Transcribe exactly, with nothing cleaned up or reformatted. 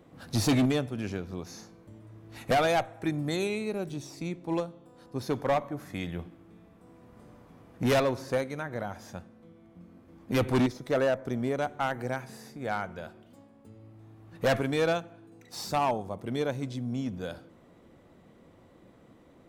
de seguimento de Jesus. Ela é a primeira discípula do seu próprio filho. E ela o segue na graça. E é por isso que ela é a primeira agraciada. É a primeira salva, a primeira redimida.